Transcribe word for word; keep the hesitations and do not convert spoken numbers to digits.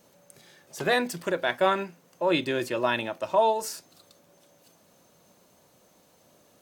So then to put it back on, all you do is you're lining up the holes.